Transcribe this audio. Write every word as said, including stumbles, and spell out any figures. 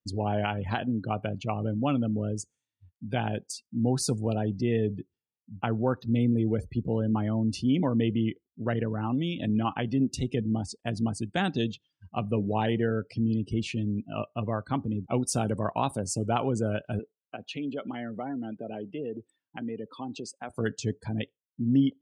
is why I hadn't got that job. And one of them was that most of what I did, I worked mainly with people in my own team or maybe right around me, and not I didn't take as much, as much advantage of the wider communication uh, of our company outside of our office. So that was a, a, a change up my environment that I did. I made a conscious effort to kind of meet